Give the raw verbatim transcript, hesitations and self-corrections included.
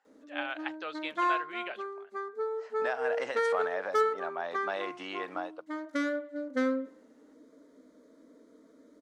uh, at those games, no matter who you guys are playing. No, it's funny. I've had, you know, my, my A D and my... The...